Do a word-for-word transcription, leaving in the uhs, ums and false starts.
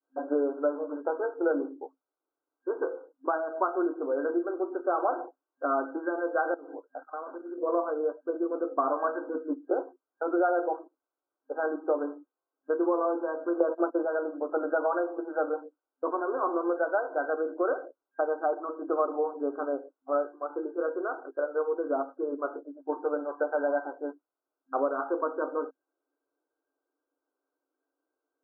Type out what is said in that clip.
sebagai pemerintah তুলে লিখবো ঠিক আছে বা এক পাঠও লিখতে পারি এটা ডিপেন্ড করতেছে আমার ডিজাইনের জায়গার উপর এখন আমাদের যদি বলা হয় এক পেজের মধ্যে বারো মাসের ডেট লিখতে তাহলে জায়গা কম এখানে লিখতে হবে যদি বলা হয় যে এক পেজে এক মাসের জায়গা লিখবো তাহলে জায়গা অনেক বেশি যাবে তখন আমি অন্যান্য জায়গায় জায়গা বের করে সাথে সাইড নোট দিতে পারবো যে এখানে মাসে লিখে রাখি না ক্যালেন্ডারের মধ্যে যে আজকে এই মাসে কি করতে হবে নোট রাখা জায়গা থাকে আবার আশেপাশে আপনার